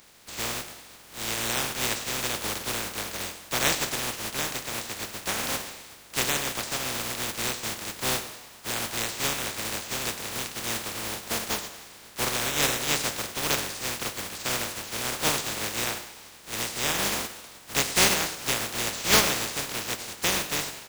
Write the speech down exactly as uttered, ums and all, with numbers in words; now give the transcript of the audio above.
y la ampliación de la cobertura del plan Canaip. Para esto tenemos un plan que estamos ejecutando, que el año pasado, en el dos mil veintidós, implicó la ampliación o la generación de tres mil quinientos nuevos cupos por la vía de diez aperturas de centros que empezaron a funcionar, once en realidad, en ese año, decenas de ampliaciones de centros ya existentes,